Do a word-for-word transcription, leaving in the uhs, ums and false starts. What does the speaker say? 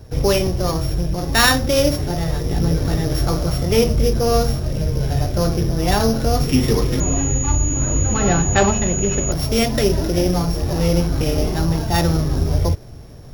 Cuentos importantes para, para los autos eléctricos, para todo tipo de autos. quince por ciento. Bueno, estamos en el quince por ciento y queremos poder este, aumentar un poco.